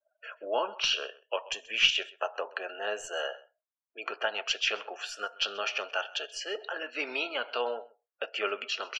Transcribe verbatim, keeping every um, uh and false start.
Łączy oczywiście w patogenezę migotania przedsionków z nadczynnością tarczycy, ale wymienia tą etiologiczną